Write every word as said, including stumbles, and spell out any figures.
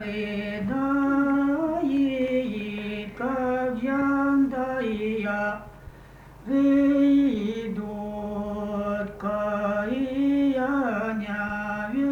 다이 가견다이야